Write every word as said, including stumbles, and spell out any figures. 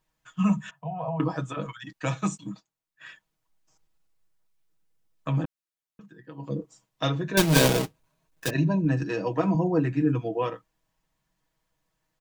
هو أول واحد ظهر أمريكا أصلا. أما قلت الإجابة خلاص على فكرة إن تقريبا أوباما هو اللي جه لمبارك.